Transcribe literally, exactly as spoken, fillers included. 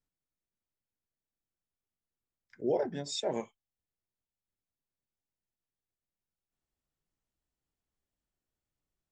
Ouais, bien sûr.